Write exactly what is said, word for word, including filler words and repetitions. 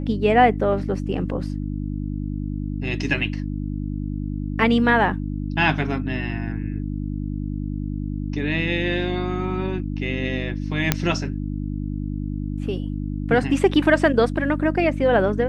taquillera de todos los tiempos? Eh, Titanic. Animada. Ah, perdón. Eh, creo que fue Frozen. Sí. Pero dice aquí Frozen dos, pero no creo que haya sido la dos. Debe